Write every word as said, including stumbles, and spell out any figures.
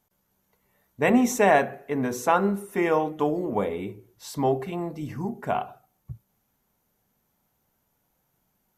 Then he sat in the sun-filled doorway, smoking the hookah.